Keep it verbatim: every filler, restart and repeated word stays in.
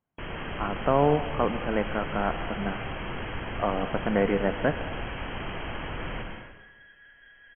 Atau kalau misalnya kakak pernah uh, pesan dari Redbus,